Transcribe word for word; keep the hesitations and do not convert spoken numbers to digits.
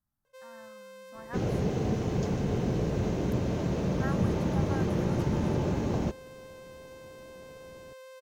Um, so I have to